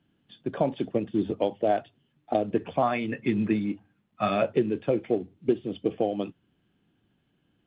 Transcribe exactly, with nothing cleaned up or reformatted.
the consequences of that uh, decline in the uh, in the total business performance.